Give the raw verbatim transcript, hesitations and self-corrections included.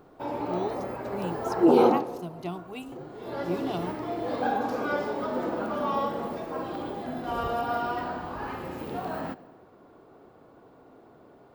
Old drinks. We have them, don't we? You know.